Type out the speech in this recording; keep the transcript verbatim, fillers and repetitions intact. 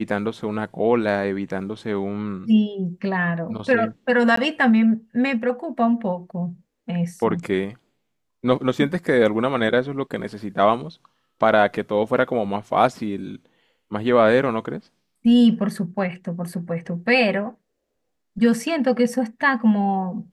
evitándose una cola, evitándose un, Sí, claro. no sé, Pero, pero David, también me preocupa un poco eso. porque no, ¿no sientes que de alguna manera eso es lo que necesitábamos para que todo fuera como más fácil, más llevadero, ¿no crees? Sí, por supuesto, por supuesto. Pero yo siento que eso está como